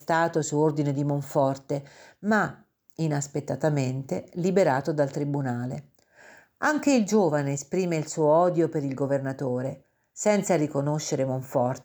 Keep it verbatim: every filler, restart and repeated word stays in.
arrestato su ordine di Monforte, ma inaspettatamente liberato dal tribunale. Anche il giovane esprime il suo odio per il governatore, senza riconoscere Monforte